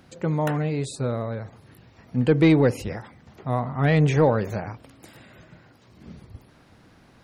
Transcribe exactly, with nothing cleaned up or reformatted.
Testimonies uh, and to be with you. Uh, I enjoy that.